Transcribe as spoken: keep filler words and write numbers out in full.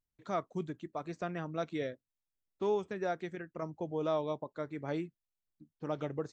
देखा खुद कि पाकिस्तान ने हमला किया है, तो उसने जाके फिर ट्रम्प को बोला होगा पक्का कि भाई थोड़ा गड़बड़